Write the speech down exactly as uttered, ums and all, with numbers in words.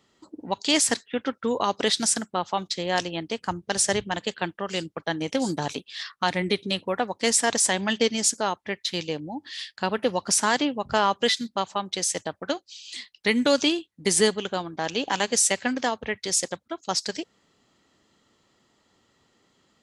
ఒకే circuit two operations ని perform చేయాలి అంటే కంపల్సరీ మనకి కంట్రోల్ ఇన్పుట్ అనేది ఉండాలి. ఆ రెండింటిని కూడా ఒకేసారి సైమల్టేనియస్ గా ఆపరేట్ చేయలేము. కాబట్టి ఒకసారి ఒక ఆపరేషన్ పర్ఫామ్ చేసేటప్పుడు రెండోది డిజేబుల్ గా ఉండాలి. అలాగే సెకండ్ది ఆపరేట్ చేసేటప్పుడు ఫస్ట్ది